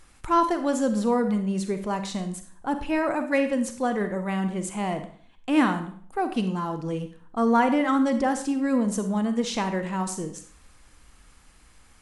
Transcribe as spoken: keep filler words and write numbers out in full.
Prophet was absorbed in these reflections. A pair of ravens fluttered around his head, and, croaking loudly, alighted on the dusty ruins of one of the shattered houses.